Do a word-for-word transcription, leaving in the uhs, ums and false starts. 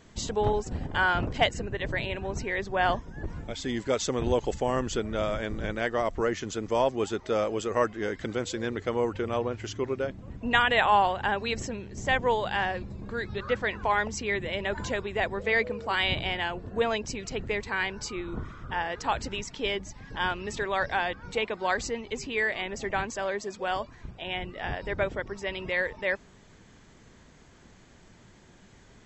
vegetables, um, pet some of the different animals here as well. I see you've got some of the local farms and uh, and, and agri operations involved. Was it uh, was it hard uh, convincing them to come over to an elementary school today? Not at all. Uh, we have some several uh, group different farms here in Okeechobee that were very compliant and uh, willing to take their time to uh, talk to these kids. Um, Mister Lar- uh, Jacob Larson is here, and Mister Don Sellers as well, and uh, they're both representing their their.